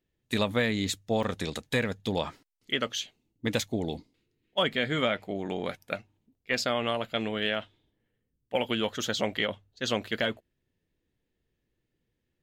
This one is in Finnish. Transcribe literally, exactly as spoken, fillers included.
Tila V J Sportilta. Tervetuloa. Kiitoksia. Mitäs kuuluu? Oikein hyvää kuuluu, että kesä on alkanut ja polkujuoksusesonki jo, sesonki jo käy.